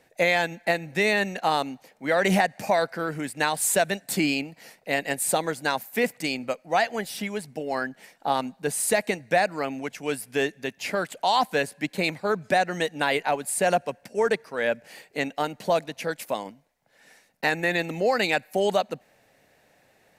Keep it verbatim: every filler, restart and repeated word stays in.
And and then um, we already had Parker, who's now seventeen, and, and Summer's now fifteen. But right when she was born, um, the second bedroom, which was the, the church office, became her bedroom at night. I would set up a porta-crib and unplug the church phone. And then in the morning, I'd fold up the